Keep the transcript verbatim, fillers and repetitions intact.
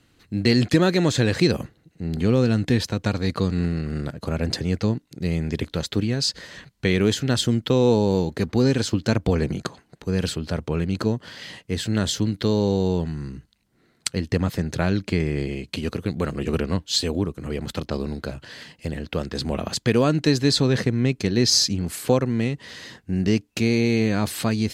Del tema que hemos elegido, yo lo adelanté esta tarde con, con Arantxa Nieto en Directo a Asturias, pero es un asunto que puede resultar polémico. Puede resultar polémico. Es un asunto, el tema central que, que yo creo que, bueno, no, yo creo no, seguro que no habíamos tratado nunca en el Tú antes molabas. Pero antes de eso, déjenme que les informe de que ha fallecido